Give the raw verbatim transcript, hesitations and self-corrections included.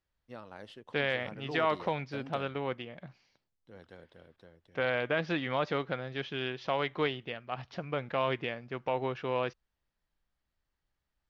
样来是控制它的落点，对，你就要控制它的落点。对对对对对。对，但是羽毛球可能就是稍微贵一点吧，成本高一点，就包括说